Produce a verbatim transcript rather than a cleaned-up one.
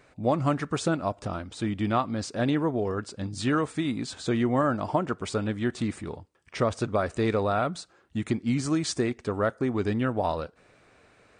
one hundred percent uptime so you do not miss any rewards, and zero fees so you earn one hundred percent of your T-Fuel. Trusted by Theta Labs, you can easily stake directly within your wallet.